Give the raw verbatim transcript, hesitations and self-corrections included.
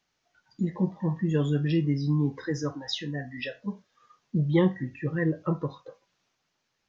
Il comprend plusieurs objets désignés trésor national du Japon ou bien culturel important.